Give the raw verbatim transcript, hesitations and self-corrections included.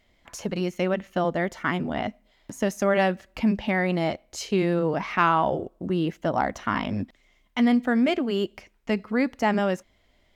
activities they would fill their time with. So sort of comparing it to how we fill our time. And then for midweek, the group demo is